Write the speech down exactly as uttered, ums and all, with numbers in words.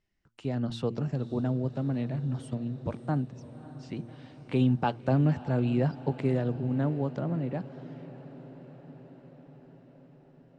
que a nosotros de alguna u otra manera nos son importantes, ¿sí? Que impactan nuestra vida o que de alguna u otra manera